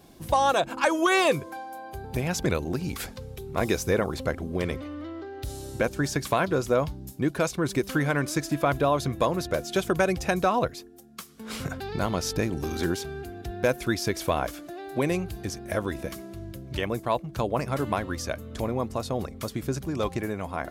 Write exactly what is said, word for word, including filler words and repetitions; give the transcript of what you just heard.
Fauna, I win! They asked me to leave. I guess they don't respect winning. Bet three sixty-five does, though. New customers get three hundred sixty-five dollars in bonus bets just for betting ten dollars. Namaste, losers. Bet three sixty-five. Winning is everything. Gambling problem? Call one eight hundred M Y reset. twenty-one plus only. Must be physically located in Ohio.